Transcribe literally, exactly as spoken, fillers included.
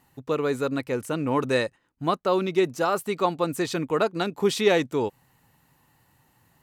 ಸೂಪರ್ವೈಸರ್ನ ಕೆಲ್ಸನ್ ನೋಡ್ದೆ ಮತ್ ಅವ್ನಿಗೆ ಜಾಸ್ತಿ ಕಾಂಪನ್ಸೇಷನ್ ಕೊಡಕ್ ನಂಗ್ ಖುಷಿ ಆಯ್ತು.